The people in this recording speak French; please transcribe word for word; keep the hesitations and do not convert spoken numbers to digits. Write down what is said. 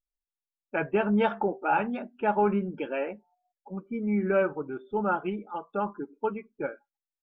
Sa dernière compagne, Caroline Gray, continue l'œuvre de son mari en tant que producteur.